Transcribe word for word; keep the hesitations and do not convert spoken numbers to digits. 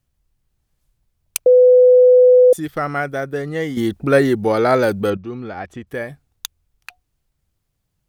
Si ƒe amadede nye ɣi kple yibɔ la le gbe ɖum le ati te.